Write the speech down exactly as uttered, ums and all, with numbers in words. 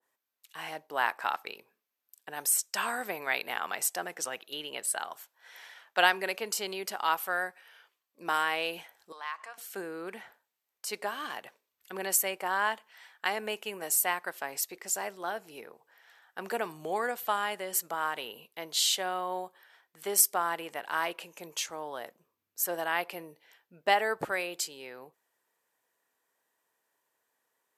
I had black coffee. And I'm starving right now. My stomach is like eating itself. But I'm going to continue to offer my lack of food to God. I'm going to say, God, I am making this sacrifice because I love you. I'm going to mortify this body and show this body that I can control it so that I can better pray to you